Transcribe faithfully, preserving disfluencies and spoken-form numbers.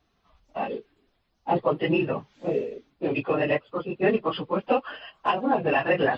al, al contenido eh, teórico de la exposición y, por supuesto, algunas de las reglas